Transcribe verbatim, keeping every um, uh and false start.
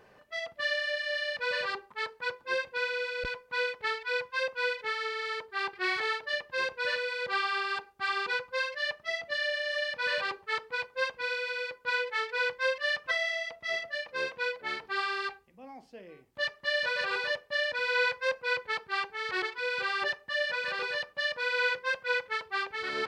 Et balancez.